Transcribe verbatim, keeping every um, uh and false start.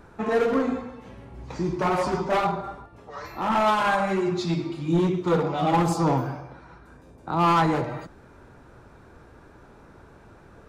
Si tá, si tá. Ay, chiquito, hermoso. Ay,